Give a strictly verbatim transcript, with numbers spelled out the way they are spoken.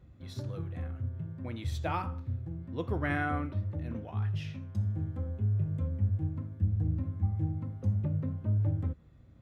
you slow down. When you stop, look around and watch.